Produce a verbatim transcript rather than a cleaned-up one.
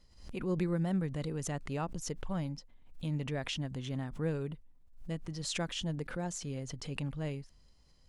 It will be remembered that it was at the opposite point, in the direction of the Genappe road, that the destruction of the cuirassiers had taken place.